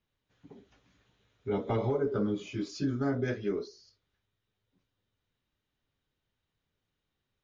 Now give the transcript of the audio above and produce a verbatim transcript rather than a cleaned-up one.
La parole est à Monsieur Sylvain Berrios.